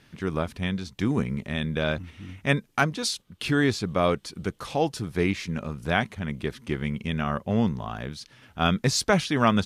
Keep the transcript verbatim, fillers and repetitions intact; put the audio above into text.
what your left hand is doing. And uh, mm-hmm. and I'm just curious about the cultivation of that kind of gift giving in our own lives, um, especially around the